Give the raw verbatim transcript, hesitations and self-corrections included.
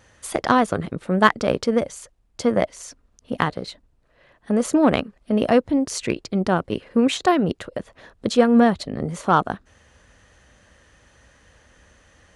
Set eyes on him from that day to this, to this, he added. And this morning, in the open street in Derby, whom should I meet with but young Merton and his father?